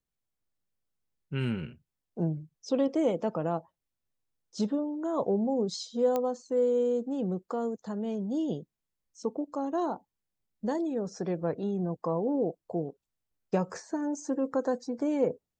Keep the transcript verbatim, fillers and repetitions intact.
うん。うん。それで、だから、自分が思う幸せに向かうために、そこから何をすればいいのかを、こう、逆算する形で